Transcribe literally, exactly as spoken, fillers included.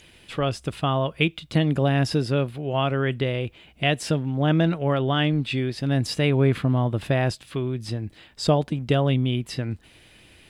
For us to follow eight to ten glasses of water a day, add some lemon or lime juice, and then stay away from all the fast foods and salty deli meats and